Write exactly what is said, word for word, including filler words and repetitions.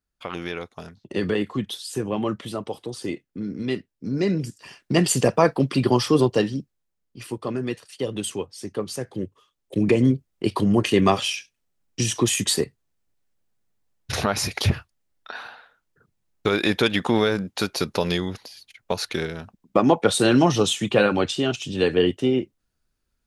pour arriver là quand même. Eh ben écoute, c'est vraiment le plus important, c'est même, même, même si t'as pas accompli grand-chose dans ta vie, il faut quand même être fier de soi. C'est comme ça qu'on qu'on gagne et qu'on monte les marches jusqu'au succès. Ouais, c'est clair. Toi- Et toi, du coup, ouais, toi, t- t'en es où? Tu penses que... Bah moi, personnellement, j'en suis qu'à la moitié, hein, je te dis la vérité.